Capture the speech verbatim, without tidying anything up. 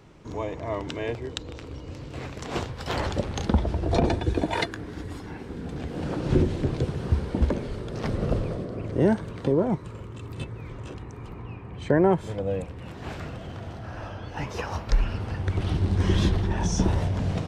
Weigh our measure. Yeah, they will. Sure enough. Look at that. Thank you. Yes.